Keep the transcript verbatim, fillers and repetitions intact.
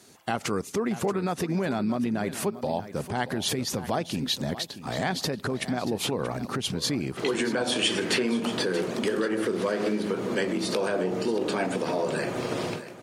After a thirty-four to nothing win on Monday Night Football, the Packers face the Vikings next. I asked head coach Matt LaFleur on Christmas Eve. What was your message to the team to get ready for the Vikings, but maybe still having a little time for the holiday?